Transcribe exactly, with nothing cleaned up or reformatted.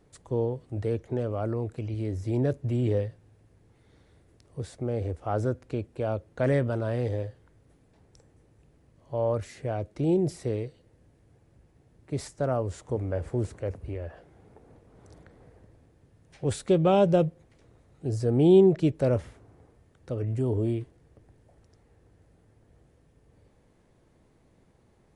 उसको देखने वालों के लिए ज़ीनत दी है, उसमें हिफाजत के क्या कले बनाए हैं और शयातीन से किस तरह उसको महफूज कर दिया है। उसके बाद अब ज़मीन की तरफ तवज्जो हुई।